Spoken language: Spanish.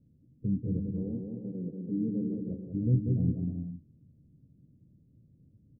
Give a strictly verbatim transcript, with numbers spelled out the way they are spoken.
se interesó por el estudio de los reptiles del mar.